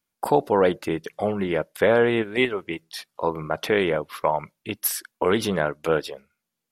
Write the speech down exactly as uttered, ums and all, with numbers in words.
incorporated only a very little bit of material from its original version.